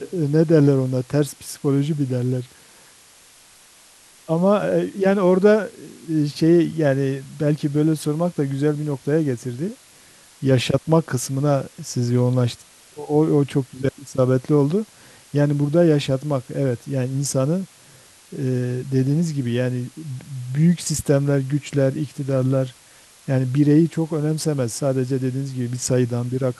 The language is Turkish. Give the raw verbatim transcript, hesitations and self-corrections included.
ne derler ona, ters psikoloji bir derler. Ama e, yani orada e, şey, yani belki böyle sormak da güzel bir noktaya getirdi. Yaşatmak kısmına siz yoğunlaştı. O, o çok güzel, isabetli oldu. Yani burada yaşatmak, evet, yani insanı e, dediğiniz gibi, yani büyük sistemler, güçler, iktidarlar yani bireyi çok önemsemez. Sadece dediğiniz gibi bir sayıdan, bir rakam